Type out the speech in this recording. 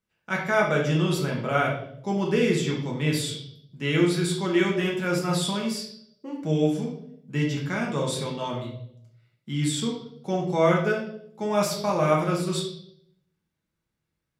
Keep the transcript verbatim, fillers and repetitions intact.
Acaba de nos lembrar como, desde o começo, Deus escolheu dentre as nações um povo dedicado ao seu nome. Isso concorda com as palavras dos